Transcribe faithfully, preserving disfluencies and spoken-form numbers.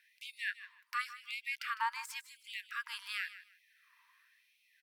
बिमा, माइहंलायबाय थानानै जेबो मुलाम्फा गैलिया।